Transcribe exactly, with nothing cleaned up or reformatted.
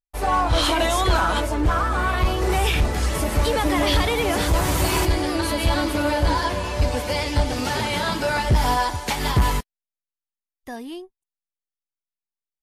晴れ女？今から晴れるよ。抖音。